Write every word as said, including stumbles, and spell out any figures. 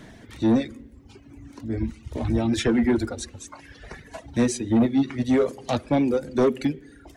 Yeni benim, yanlış haberi gördük az kalsın. Neyse yeni bir video atmam da dört gün